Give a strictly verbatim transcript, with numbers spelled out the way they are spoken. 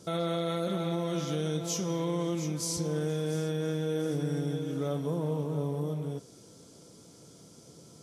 مژه چون سیل روان